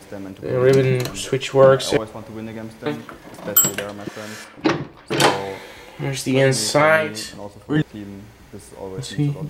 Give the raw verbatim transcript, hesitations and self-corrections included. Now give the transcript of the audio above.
them and to the ribbon switch works. I always want to win against them, especially they are my friends. So here's the inside. And also for the team, this always means a lot.